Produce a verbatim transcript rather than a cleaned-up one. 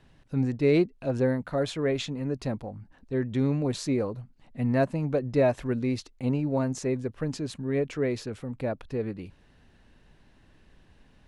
From the date of their incarceration in the temple, their doom was sealed, and nothing but death released anyone save the Princess Maria Theresa from captivity.